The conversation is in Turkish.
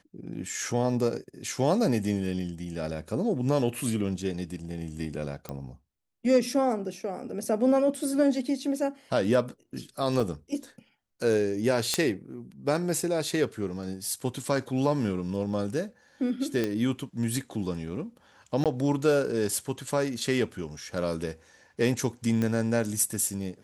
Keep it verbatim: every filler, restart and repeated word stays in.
E, Şu anda şu anda ne dinlenildiğiyle alakalı mı? Bundan otuz yıl önce ne dinlenildiğiyle alakalı mı? Yo, şu anda şu anda. Mesela bundan otuz yıl önceki için mesela Ha ya, anladım. it- Ee, ya şey, ben mesela şey yapıyorum, hani Spotify kullanmıyorum normalde. hı hı. İşte YouTube müzik kullanıyorum. Ama burada e, Spotify şey yapıyormuş herhalde. En çok dinlenenler listesini